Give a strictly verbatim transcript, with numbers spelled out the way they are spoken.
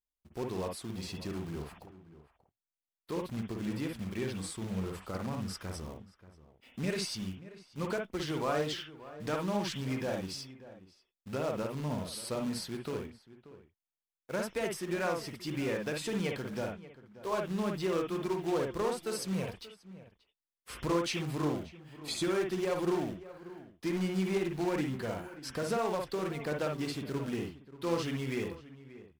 подал отцу десятирублевку. Тот, не поглядев, небрежно сунул ее в карман и сказал: «Мерси, ну как поживаешь? Давно уж не видались». «Да, давно, самый святой». «Раз пять собирался к тебе, да все некогда. То одно дело, то другое, просто смерть». «Впрочем, вру. Все это я вру. Ты мне не верь, Боренька. Сказал во вторник отдам десять рублей. Тоже не верь».